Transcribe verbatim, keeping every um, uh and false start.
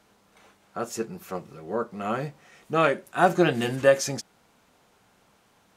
That's it in front of the work now. Now, I've got an indexing